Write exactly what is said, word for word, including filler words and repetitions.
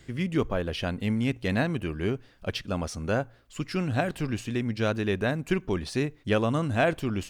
Video paylaşan Emniyet Genel Müdürlüğü açıklamasında suçun her türlüsüyle mücadele eden Türk polisi yalanın her türlüsü